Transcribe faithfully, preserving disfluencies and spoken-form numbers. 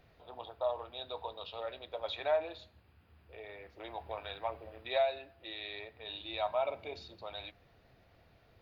Nos hemos estado reuniendo con los organismos internacionales, eh, estuvimos con el Banco Mundial eh, el día martes y con el